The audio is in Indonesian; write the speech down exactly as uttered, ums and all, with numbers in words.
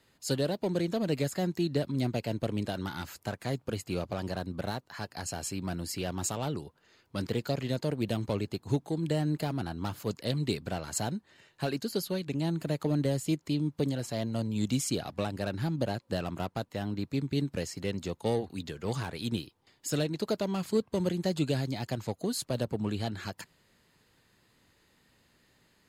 Saudara, pemerintah menegaskan tidak menyampaikan permintaan maaf terkait peristiwa pelanggaran berat hak asasi manusia masa lalu. Menteri Koordinator Bidang Politik, Hukum, dan Keamanan Mahfud M D beralasan, hal itu sesuai dengan rekomendasi tim penyelesaian non-yudisial pelanggaran H A M berat dalam rapat yang dipimpin Presiden Joko Widodo hari ini. Selain itu, kata Mahfud, pemerintah juga hanya akan fokus pada pemulihan hak